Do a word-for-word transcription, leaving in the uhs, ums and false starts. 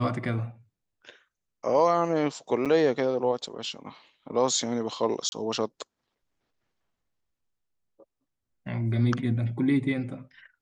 وقت كده. اه يعني في كلية كده دلوقتي يا باشا، أنا خلاص يعني بخلص هو شط. جميل جدا. كلية ايه انت؟